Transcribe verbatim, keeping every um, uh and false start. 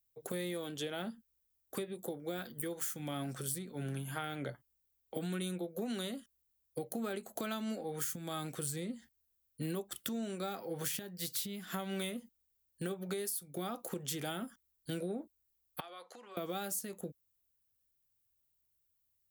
okweyongyera kw'ebikorwa by'obushumankuzi omu ihanga. Omuringo gumwe oku barikukoramu obushumankuzi n'okutunga obushagiki hamwe n'obwesigwa kugira ngu abakuru babaase ku